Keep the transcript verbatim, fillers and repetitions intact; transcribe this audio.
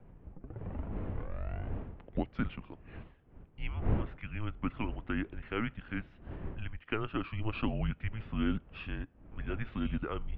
רוצה שלך. אם מזכירים את בית חלומותי, אני חייב להתייחס למתקן השעשועים השערורייתי בישראל שמדינת ישראל ידעה